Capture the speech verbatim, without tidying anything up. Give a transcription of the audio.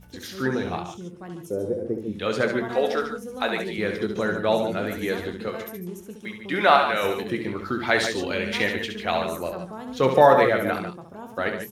It's extremely hot. So I think he does have good culture. I think he has good player development. I think he has good coaching. We do not know if he can recruit high school at a championship caliber level. So far, they have not, right?